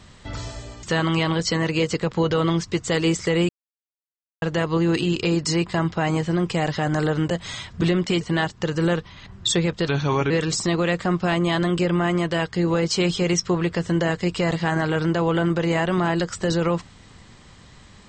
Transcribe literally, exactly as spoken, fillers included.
Станың янгыч энергетика пудоның специалистлери W E A G компаниясының кәрханаларында білім тетini arttırdılar. Şu hepte verilişine göre kompaniyanın Germaniyadaki ve Çekiya Respublikasındaki kərxanalarında olan bir yarım aylık stajirov